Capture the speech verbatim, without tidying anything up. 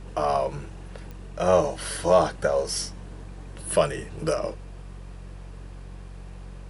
Um, oh fuck, that was funny though.